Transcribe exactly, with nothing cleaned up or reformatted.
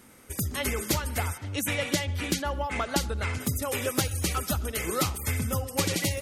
And you wonder, is he a Yankee? No, I'm a Londoner. Tell your mate I'm dropping it rough. Know what it is?